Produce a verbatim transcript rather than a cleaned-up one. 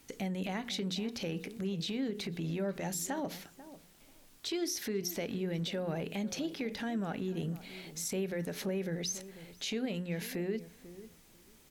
and the actions you take lead you to be your best self. Choose foods that you enjoy and take your time while eating. Savor the flavors. Chewing your food